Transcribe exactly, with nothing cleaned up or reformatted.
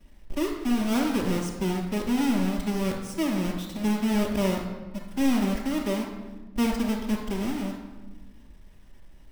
Think how hard it must be for anyone to want so much to be held a, a friend in trouble than to be kept alive.